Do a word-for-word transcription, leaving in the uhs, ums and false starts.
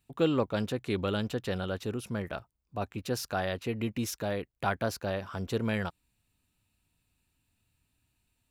Local लोकांच्या केबलांच्या चॅनलाचेरूच मेळटा, बाकीच्या स्कायाचे डीटी स्काय, टाटा स्काय हांचेर मेळना.